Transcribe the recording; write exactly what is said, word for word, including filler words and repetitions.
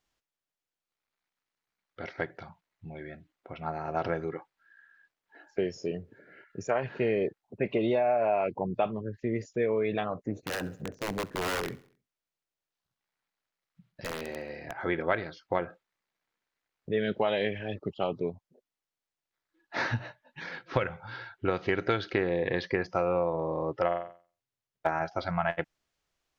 Perfecto, muy bien. Pues nada, a darle duro. Sí, sí. Y sabes que te quería contar, no sé si viste hoy la noticia de, de fútbol que hubo hoy. Eh, ha habido varias, ¿cuál? Dime cuál has escuchado tú. Bueno, lo cierto es que es que he estado tra- esta semana